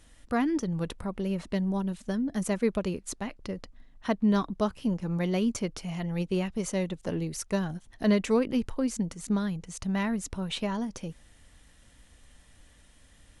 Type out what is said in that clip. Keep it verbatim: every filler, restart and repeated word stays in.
Brandon would probably have been one of them, as everybody expected, had not Buckingham related to Henry the episode of the loose girth, and adroitly poisoned his mind as to Mary's partiality.